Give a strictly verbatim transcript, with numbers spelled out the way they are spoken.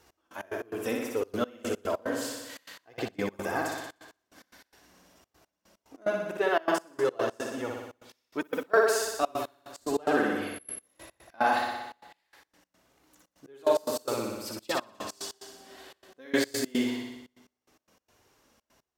I would think those millions of dollars, I could deal with that. Uh, but then I also realized that, you know, with the perks of celebrity, uh, there's also some, some challenges. There's the